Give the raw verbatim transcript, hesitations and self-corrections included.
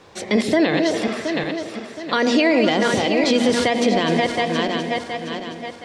and sinners. On hearing this, Jesus said to them,